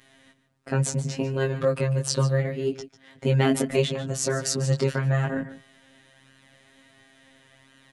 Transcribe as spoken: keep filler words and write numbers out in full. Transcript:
Constantine Levin broke in with still greater heat. The emancipation of the serfs was a different matter.